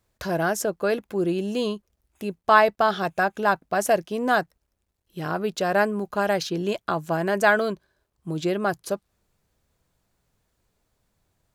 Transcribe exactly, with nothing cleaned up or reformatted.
थरांसकयल पुरिल्लीं तीं पायपां हाताक लागपासारकीं नात ह्या विचारान मुखार आशिल्लीं आव्हानां जाणून म्हजेर मातसो